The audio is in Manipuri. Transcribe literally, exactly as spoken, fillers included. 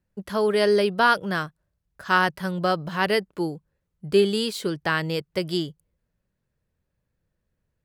ꯅꯤꯡꯊꯧꯔꯦꯜ ꯂꯩꯕꯥꯛꯅ ꯈꯥ ꯊꯪꯕ ꯚꯥꯔꯠꯄꯨ ꯗꯤꯜꯂꯤ ꯁꯨꯜꯇꯥꯅꯦꯠꯇꯒꯤ